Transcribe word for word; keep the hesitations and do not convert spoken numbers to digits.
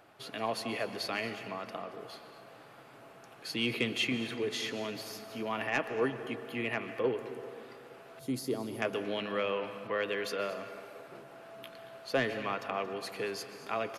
and also you have the CyanogenMod toggles. So you can choose which ones you want to have, or you, you can have them both. So you see I only have the one row where there's a CyanogenMod toggles because I like